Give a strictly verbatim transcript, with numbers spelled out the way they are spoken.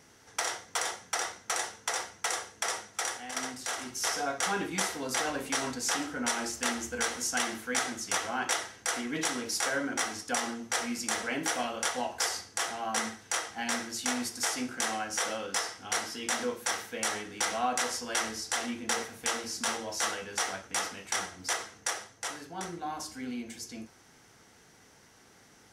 And it's uh, kind of useful as well if you want to synchronize things that are at the same frequency, right? The original experiment was done using grandfather clocks um, and was used to synchronize those. Um, so you can do it for fairly large oscillators, and you can do it for fairly small oscillators like these metronomes. So there's one last really interesting